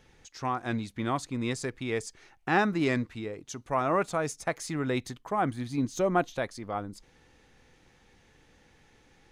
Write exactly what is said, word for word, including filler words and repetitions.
Try, and he's been asking the S A P S and the N P A to prioritize taxi-related crimes. We've seen so much taxi violence.